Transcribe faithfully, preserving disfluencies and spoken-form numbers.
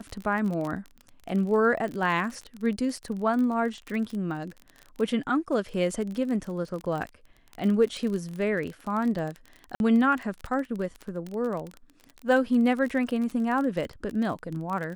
to buy more, and were, at last, reduced to one large drinking mug, which an uncle of his had given to little Gluck, and which he was very fond of, and would not have parted with for the world, though he never drank anything out of it but milk and water.